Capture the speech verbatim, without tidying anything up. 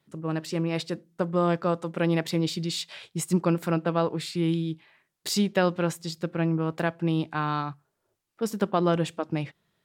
To bylo nepříjemné. Ještě to bylo jako to pro ní nepříjemnější, když ji s tím konfrontoval už její přítel prostě, že to pro ní bylo trapný a prostě to padlo do špatných.